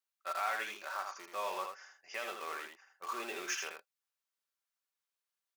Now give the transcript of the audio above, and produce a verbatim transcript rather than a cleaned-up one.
a airí a hachtú dála a cheanadóirí a chuine úste